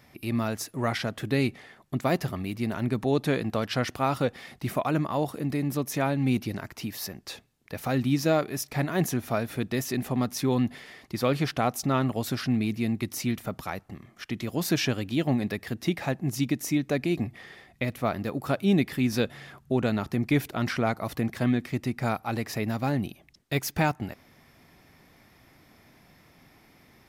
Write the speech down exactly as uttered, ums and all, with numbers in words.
ehemals Russia Today, und weitere Medienangebote in deutscher Sprache, die vor allem auch in den sozialen Medien aktiv sind. Der Fall Lisa ist kein Einzelfall für Desinformation, die solche staatsnahen russischen Medien gezielt verbreiten. Steht die russische Regierung in der Kritik, halten sie gezielt dagegen, etwa in der Ukraine-Krise oder nach dem Giftanschlag auf den Kreml-Kritiker Alexei Nawalny. Experten